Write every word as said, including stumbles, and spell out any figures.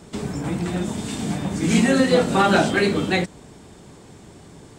Middle is a father. Very good. Next.